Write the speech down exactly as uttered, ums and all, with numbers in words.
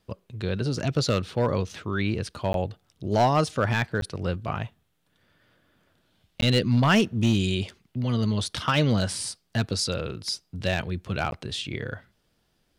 good. This was episode four oh three. It's called Laws for Hackers to Live By. And it might be one of the most timeless episodes that we put out this year.